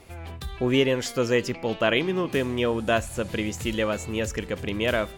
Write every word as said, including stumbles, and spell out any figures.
Уверен, что за эти полторы минуты мне удастся привести для вас несколько примеров